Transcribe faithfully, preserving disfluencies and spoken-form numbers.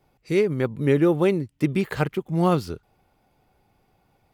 ہے! مےٚ میلیوو وٕنی طبی خرچُک معاوضہٕ۔